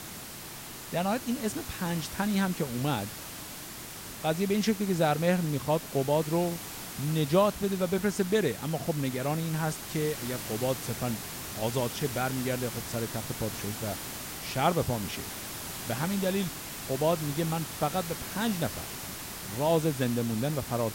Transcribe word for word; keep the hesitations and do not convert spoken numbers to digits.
در نهایت این اسم پنج تنی هم که اومد، قضیه به این شکلی که زرمهر میخواد قباد رو نجات بده و بفرسته بره، اما خب نگران این هست که اگر قباد صرفاً آزاد شه برمیگرده خب سر تخت پادشاهی و شر به پا میشه. به همین دلیل قباد میگه من فقط به پنج نفر راز زنده موندن و فرار